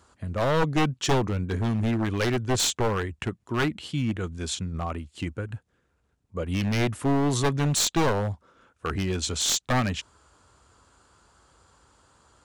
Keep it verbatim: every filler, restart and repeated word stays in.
And all good children to whom he related this story took great heed of this naughty Cupid. But he made fools of them still, for he is astonished